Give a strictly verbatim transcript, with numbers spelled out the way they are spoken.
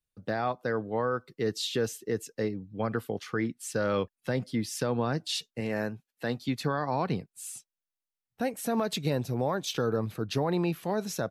about their work. It's just, it's a wonderful treat. So thank you so much. And thank you to our audience. Thanks so much again to Lawrence Sturdom for joining me for this episode.